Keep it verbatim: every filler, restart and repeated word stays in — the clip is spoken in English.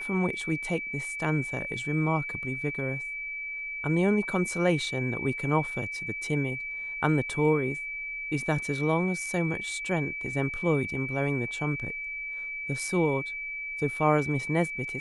from which we take this stanza is remarkably vigorous, and the only consolation that we can offer to the timid and the Tories is that as long as so much strength is employed in blowing the trumpet, the sword, so far as Miss Nesbit is